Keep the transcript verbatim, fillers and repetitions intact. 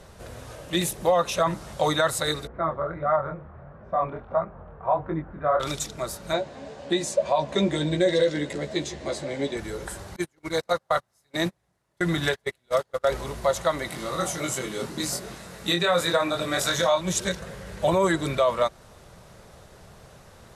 Biz bu akşam oylar sayıldıktan sonra yarın sandıktan halkın iktidarının çıkmasını, biz halkın gönlüne göre bir hükümetin çıkmasını ümit ediyoruz. Biz Cumhuriyet Halk Partisi'nin tüm milletvekili olarak ve ben grup başkan vekili olarak şunu söylüyorum. Biz yedi Haziran'da da mesajı almıştık. Ona uygun davrandık.